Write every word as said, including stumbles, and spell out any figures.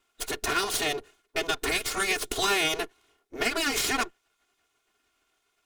to Towson in the Patriots plane. Maybe I should have